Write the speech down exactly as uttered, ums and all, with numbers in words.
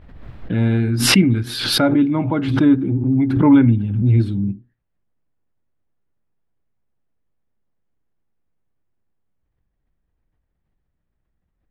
É, seamless, sabe? Ele não pode ter muito probleminha, em resumo.